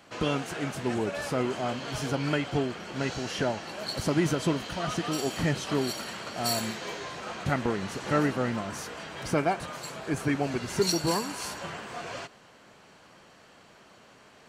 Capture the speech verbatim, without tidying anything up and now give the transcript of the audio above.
burnt into the wood. So um, this is a maple maple shell. So these are sort of classical orchestral um, tambourines. Very, very nice. So that is the one with the cymbal bronze.